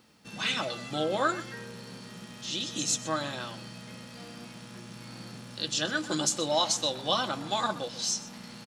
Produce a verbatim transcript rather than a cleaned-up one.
Wow, more? Jeez, Brown. Jennifer must have lost a lot of marbles.